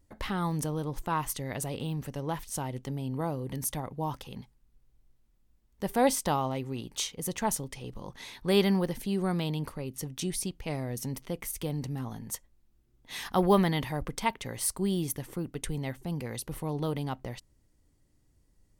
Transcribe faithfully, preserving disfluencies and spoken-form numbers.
pounds a little faster as I aim for the left side of the main road and start walking. The first stall I reach is a trestle table, laden with a few remaining crates of juicy pears and thick-skinned melons. A woman and her protector squeeze the fruit between their fingers before loading up their